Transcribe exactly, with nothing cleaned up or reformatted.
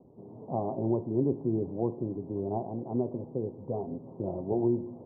uh, and what the industry is working to do. And I, I'm, I'm not going to say it's done. Uh, what we